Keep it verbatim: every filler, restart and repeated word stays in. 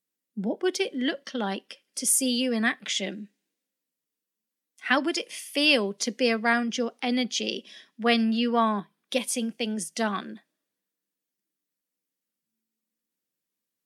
What would it look like to see you in action? How would it feel to be around your energy when you are getting things done?